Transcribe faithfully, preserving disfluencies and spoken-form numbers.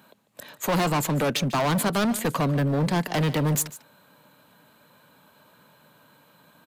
Vorher war vom Deutschen Bauernverband für kommenden Montag eine Demonstration